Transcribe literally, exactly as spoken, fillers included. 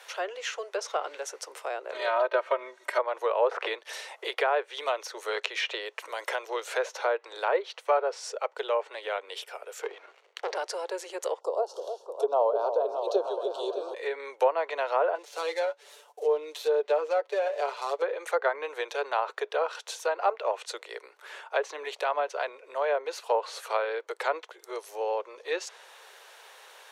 wahrscheinlich schon bessere Anlässe zum Feiern erlebt. Ja, davon kann man wohl ausgehen. Egal wie man zu Wölki steht, man kann wohl festhalten, leicht war das abgelaufene Jahr nicht gerade für ihn. Und dazu hat er sich jetzt auch geäußert. Genau, er hat ein Interview gegeben im Bonner Generalanzeiger und äh, da sagt er, er habe im vergangenen Winter nachgedacht, sein Amt aufzugeben. Als nämlich damals ein neuer Missbrauchsfall bekannt geworden ist,